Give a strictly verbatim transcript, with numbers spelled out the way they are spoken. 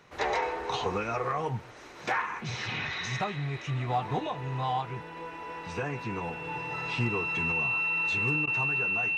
この野郎だ。時代劇にはロマンがある。時代劇のヒーローっていうのは自分のためじゃない。